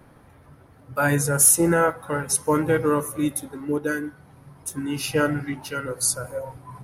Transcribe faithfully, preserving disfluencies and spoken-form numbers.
Byzacena corresponded roughly to the modern Tunisian region of Sahel.